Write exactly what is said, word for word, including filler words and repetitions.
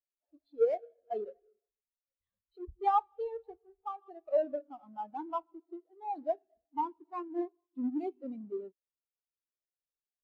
ikiye ayırırız. Şimdi siyasi siyasetin sağ tarafı ağır basan anlardan bahsedeceğiz. Ne olacak? Mantıken bu Cumhuriyet döneminde yazılmış.